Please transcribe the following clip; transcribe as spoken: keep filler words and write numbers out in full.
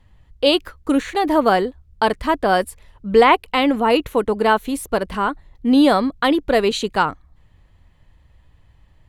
एक कृष्णधवल अर्थातच black and white photography स्पर्धा नियम आणि प्रवेशिका.